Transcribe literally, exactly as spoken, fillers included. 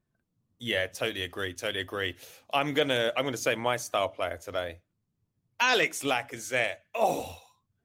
Yeah, totally agree. Totally agree. I'm gonna I'm gonna say my star player today, Alex Lacazette. Oh.